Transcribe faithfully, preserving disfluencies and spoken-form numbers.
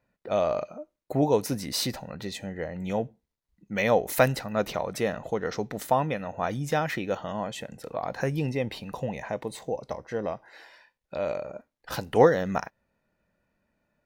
呃 Google 自己系统的这群人，你又没有翻墙的条件，或者说不方便的话，一加是一个很好的选择啊。它的硬件品控也还不错，导致了呃很多人买。